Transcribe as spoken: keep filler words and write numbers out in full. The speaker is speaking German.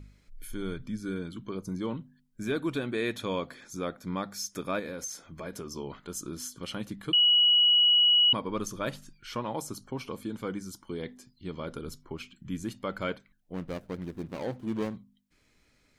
für diese super Rezension. Sehr guter N B A-Talk, sagt Max drei S. Weiter so. Das ist wahrscheinlich die kürzeste, aber das reicht schon aus. Das pusht auf jeden Fall dieses Projekt hier weiter. Das pusht die Sichtbarkeit und da freue ich mich auf jeden Fall auch drüber.